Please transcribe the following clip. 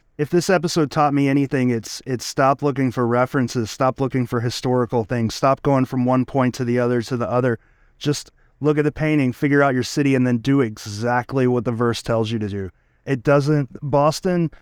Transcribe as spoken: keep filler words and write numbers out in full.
If this episode taught me anything, it's it's stop looking for references, stop looking for historical things, stop going from one point to the other to the other. Just look at the painting, figure out your city, and then do exactly what the verse tells you to do. It doesn't, Boston